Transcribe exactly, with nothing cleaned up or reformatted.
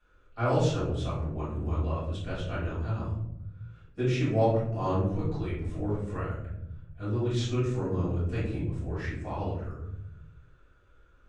I also will succor one whom I love as best I know how." Then she walked on quickly before her friend, and Lily stood for a moment thinking before she followed her.